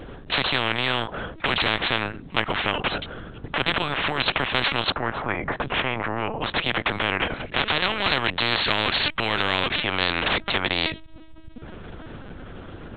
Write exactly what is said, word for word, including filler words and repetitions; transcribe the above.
Shaquille O'Neal, Bo Jackson, Michael Phelps. The people who force professional sports leagues to change rules to keep it competitive. I don't want to reduce all of sport or all of human activity